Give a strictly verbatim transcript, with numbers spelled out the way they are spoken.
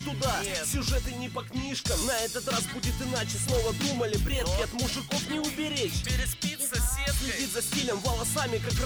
туда. Нет. Сюжеты не по книжкам, на этот раз будет иначе. Снова думали, предки, от мужиков не уберечь. Переспит с соседкой, следит за стилем, волосами, как